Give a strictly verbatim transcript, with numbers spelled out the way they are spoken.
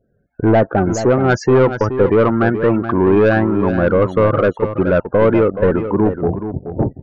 La canción ha sido posteriormente incluida en numerosos recopilatorios del grupo.